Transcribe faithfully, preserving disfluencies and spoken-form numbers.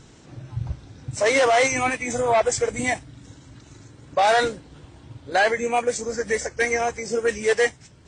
सही है भाई, इन्होंने तीस रुपए वापस कर दिए हैं। बहरहाल लाइव वीडियो में आप लोग शुरू से देख सकते हैं कि इन्होंने तीस रुपए लिए थे।